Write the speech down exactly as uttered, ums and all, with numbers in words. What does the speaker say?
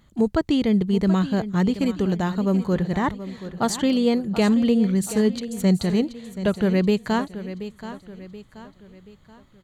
முப்பத்தி இரண்டு வீதமாக அதிகரித்துள்ளதாகவும் கூறுகிறார் ஆஸ்திரேலியன் கேம்பிளிங் ரிசர்ச் சென்டரின் டாக்டர் ரெபேக்கா.